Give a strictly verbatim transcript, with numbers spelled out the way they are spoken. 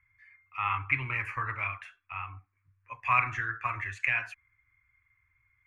Um, people may have heard about um, Pottinger, Pottinger's cats.